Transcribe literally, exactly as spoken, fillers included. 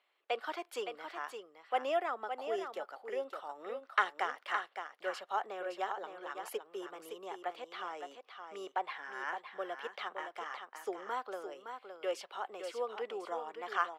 เป็นข้อเท็จจริงนะคะวันนี้เรามาคุยเกี่ยวกับเรื่องของอากาศค่ะโดยเฉพาะในระยะหลังๆสิบปีมานี้เนี่ยประเทศไทยมีปัญหามลพิษทางอากาศสูงมากเลยโดยเฉพาะในช่วงฤดูร้อนนะคะ